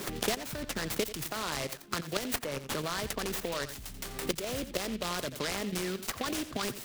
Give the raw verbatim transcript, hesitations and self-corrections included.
Jennifer turned fifty-five on Wednesday, July twenty-fourth, the day Ben bought a brand new twenty point